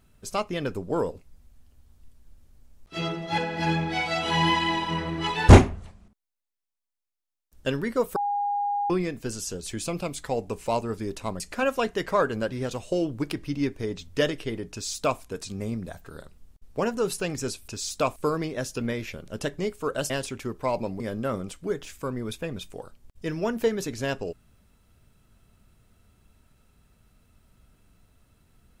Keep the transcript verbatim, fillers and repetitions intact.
It's not the end of the world. Enrico Fermi, a brilliant physicist who's sometimes called the father of the atomic, kind of like Descartes in that he has a whole Wikipedia page dedicated to stuff that's named after him. One of those things is to stuff Fermi estimation, a technique for estimating the answer to a problem with unknowns, which Fermi was famous for. In one famous example,